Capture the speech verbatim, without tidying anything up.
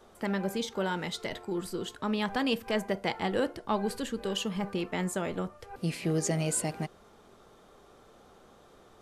meg az iskola a mesterkurzust, ami a tanév kezdete előtt augusztus utolsó hetében zajlott. Ifjú zenészeknek